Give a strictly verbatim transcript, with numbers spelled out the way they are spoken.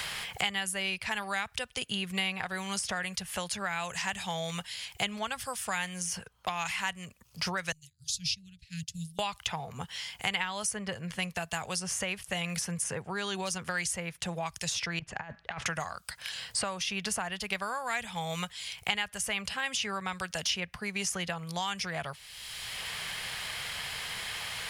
And as they kind of wrapped up the evening, everyone was starting to filter out, head home, and one of her friends uh, hadn't driven there, so she would have had to have walked home. And Allison didn't think that that was a safe thing, since it really wasn't very safe to walk the streets at after dark. So she decided to give her a ride home, and at the same time, she remembered that she had previously done laundry at her